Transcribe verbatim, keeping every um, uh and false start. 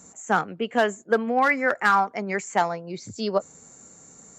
some, because the more you're out and you're selling, you see what